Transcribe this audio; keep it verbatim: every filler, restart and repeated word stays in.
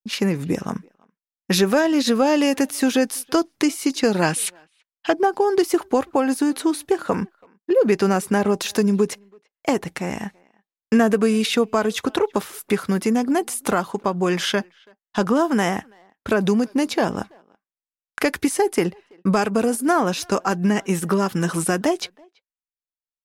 Женщины в белом. Жевали, жевали этот сюжет сто тысяч раз. Однако он до сих пор пользуется успехом. Любит у нас народ что-нибудь этакое. Надо бы еще парочку трупов впихнуть и нагнать страху побольше. А главное — продумать начало. Как писатель, Барбара знала, что одна из главных задач